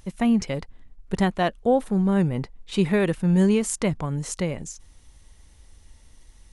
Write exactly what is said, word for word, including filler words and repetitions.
fainted, but at that awful moment she heard a familiar step on the stairs.